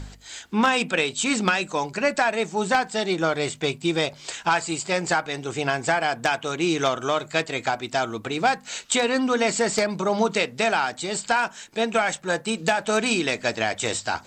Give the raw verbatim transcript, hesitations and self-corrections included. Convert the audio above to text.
Mai precis, mai concret, a refuzat țărilor respective asistența pentru finanțarea datoriilor lor către capitalul privat, cerându-le să se împrumute de la acesta pentru a-și plăti datoriile către acesta.